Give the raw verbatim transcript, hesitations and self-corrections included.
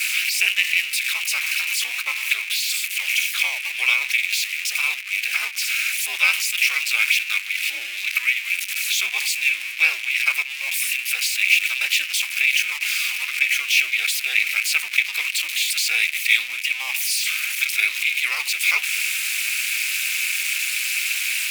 Sending in to contact cancel code ghosts dot com. What I'll do, you see, is I'll read it out, for that's the transaction that we all agree with. So what's new? Well, we have a moth infestation. I mentioned this on Patreon, on the Patreon show yesterday, and several people got in touch to say, deal with your moths, because they'll eat you out of house.